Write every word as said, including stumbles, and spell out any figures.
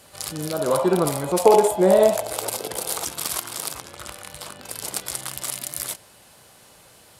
みんなで分けるのにも良さそうですね。